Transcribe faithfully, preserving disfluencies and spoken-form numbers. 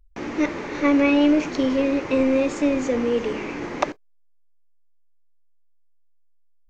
Hi, my name is Keegan, and this is a meteor.